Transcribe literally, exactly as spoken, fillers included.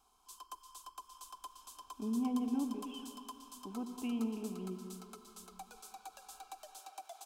Меня не любишь, вот ты и не люби.